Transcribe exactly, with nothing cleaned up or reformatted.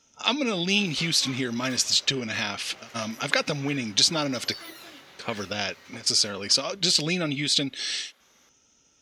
I'm going to lean Houston here minus this two and a half. Um, I've got them winning, just not enough to cover that necessarily. So I'll just lean on Houston.